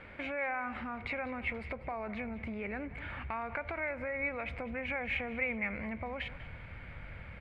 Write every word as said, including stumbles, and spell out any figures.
Уже вчера ночью выступала Джанет Йеллен, которая заявила, что в ближайшее время повышение